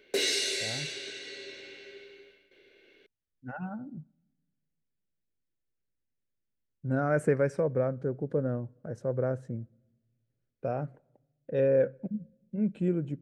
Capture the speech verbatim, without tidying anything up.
Tá? Não, não, essa aí vai sobrar, não preocupa não. Vai sobrar sim, tá? É um, um quilo de